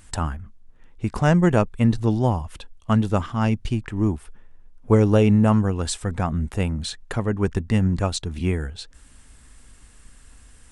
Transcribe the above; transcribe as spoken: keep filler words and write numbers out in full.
time, he clambered up into the loft under the high-peaked roof, where lay numberless forgotten things covered with the dim dust of years.